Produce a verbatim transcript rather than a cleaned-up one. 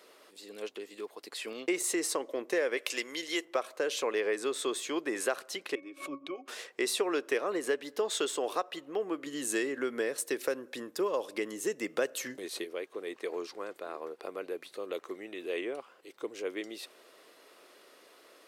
visionnage de vidéoprotection. Et c'est sans compter avec les milliers de partages sur les réseaux sociaux, des articles et des photos. Et sur le terrain, les habitants se sont rapidement mobilisés. Le maire Stéphane Pinto a organisé des battues. Mais c'est vrai qu'on a été rejoint par pas mal d'habitants de la commune et d'ailleurs. Et comme j'avais mis